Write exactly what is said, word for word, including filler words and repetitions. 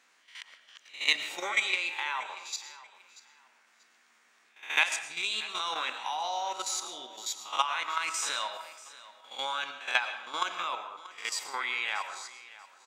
in forty-eight hours. That's me mowing all the schools by myself on that one mower. It's forty-eight hours.